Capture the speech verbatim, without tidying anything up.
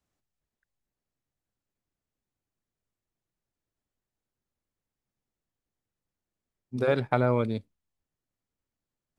ده إيه الحلاوة دي؟